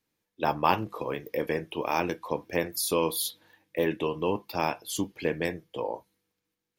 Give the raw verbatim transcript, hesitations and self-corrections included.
La mankojn eventuale kompensos eldonota suplemento.